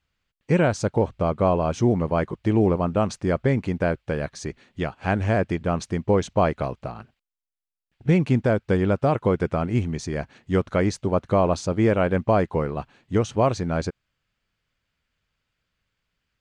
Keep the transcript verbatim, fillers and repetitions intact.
Eräässä kohtaa Gala Schume vaikutti luulevan Dunstia penkin täyttäjäksi, ja hän hääti Dunstin pois paikaltaan. Penkin täyttäjillä tarkoitetaan ihmisiä, jotka istuvat Galassa vieraiden paikoilla, jos varsinaiset